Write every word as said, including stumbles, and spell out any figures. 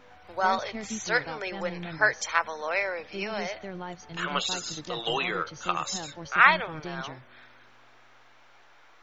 Well, it certainly wouldn't hurt to have a lawyer review it. How much does a lawyer cost? I don't know.